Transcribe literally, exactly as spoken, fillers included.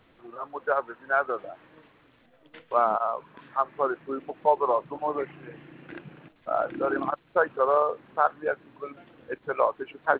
لولا مجوزی ندادن و همکاری توی مخابرات رو ما داشتیم و داریم حتی سایت‌ها را تقویت می‌کنیم، اطلاعاتش رو